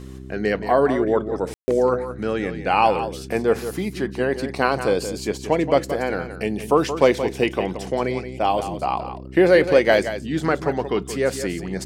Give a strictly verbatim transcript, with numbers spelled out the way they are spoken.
and they have already awarded over four million dollars. And their featured guaranteed contest is just twenty bucks to enter, and first place will take home twenty thousand dollars. Here's how you play, guys. Use my promo code T F C when you